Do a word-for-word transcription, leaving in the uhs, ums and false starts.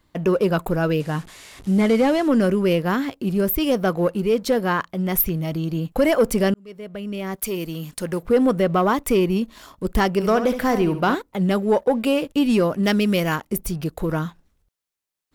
andũ ĩgakũra wega. Na rĩrĩa we mũnoru wega, irio cigethagwo irĩ njega na cina riri. Kũrĩ ũtiganu mĩthemba-inĩ ya tĩri, tondũ kwĩ mũthemba wa tĩri ũtangĩthondeka rĩũmba, naguo ũngĩ irio na mĩmera itingĩkũra.